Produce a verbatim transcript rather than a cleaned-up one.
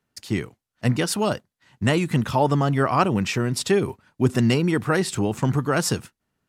Q. And guess what? Now you can call them on your auto insurance too with the Name Your Price tool from Progressive.